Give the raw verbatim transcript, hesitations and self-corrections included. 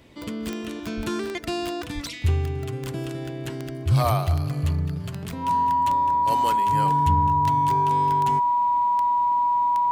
ọmọ nìyẹn o.